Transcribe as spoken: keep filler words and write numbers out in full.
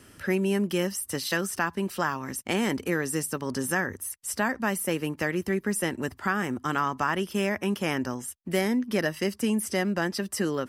premium gifts to show-stopping flowers, and irresistible desserts. Start by saving thirty-three percent with Prime on all body care and candles. Then get a fifteen-stem bunch of tulips